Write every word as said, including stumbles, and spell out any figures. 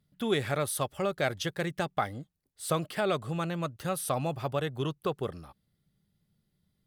କିନ୍ତୁ ଏହାର ସଫଳ କାର୍ଯ୍ୟକାରିତା ପାଇଁ ସଂଖ୍ୟାଲଘୁମାନେ ମଧ୍ୟ ସମଭାବରେ ଗୁରୁତ୍ୱପୂର୍ଣ୍ଣ ।